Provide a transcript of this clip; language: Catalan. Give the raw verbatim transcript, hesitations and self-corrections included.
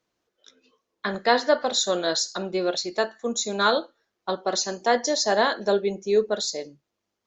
En cas de persones amb diversitat funcional, el percentatge serà del vint-i-u per cent.